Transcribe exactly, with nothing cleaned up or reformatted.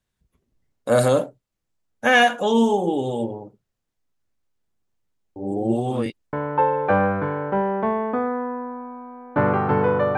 Aham. É, o. O. Oi.